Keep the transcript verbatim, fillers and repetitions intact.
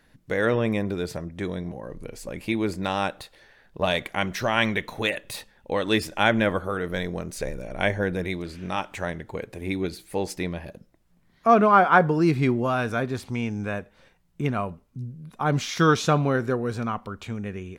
barreling into this, I'm doing more of this. Like, he was not like, I'm trying to quit. Or at least I've never heard of anyone say that. I heard that he was not trying to quit, that he was full steam ahead. Oh, no, I, I believe he was. I just mean that, you know, I'm sure somewhere there was an opportunity.